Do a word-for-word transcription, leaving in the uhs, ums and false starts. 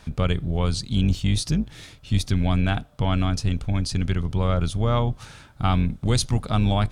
but it was in Houston. Houston won that by nineteen points in a bit of a blowout as well. Um, Westbrook, unlike